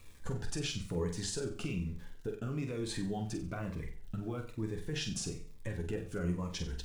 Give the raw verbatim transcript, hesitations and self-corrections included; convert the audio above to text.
Competition for it is so keen that only those who want it badly and work with efficiency ever get very much of it.